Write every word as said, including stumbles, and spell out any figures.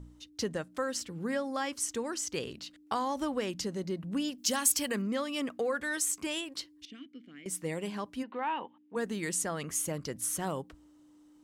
to the first real-life store stage, all the way to the did we just hit a million orders stage. Shopify is there to help you grow. Whether you're selling scented soap